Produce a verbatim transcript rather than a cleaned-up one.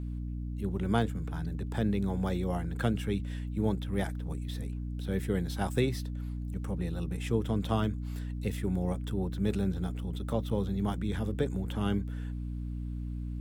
your woodland management plan, and depending on where you are in the country, you want to react to what you see. So if you're in the southeast, you're probably a little bit short on time. If you're more up towards the Midlands and up towards the Cotswolds, and you might be you have a bit more time,